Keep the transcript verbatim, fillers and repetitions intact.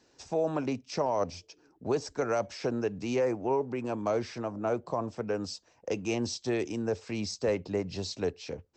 formally charged with corruption, the D A will bring a motion of no confidence against her in the Free State legislature.